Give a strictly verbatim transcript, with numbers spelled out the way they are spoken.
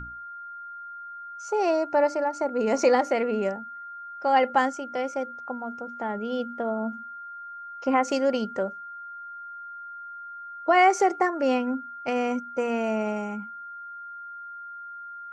Sí, pero sí la han servido, sí la han servido. Con el pancito ese como tostadito, que es así durito. Puede ser también, este,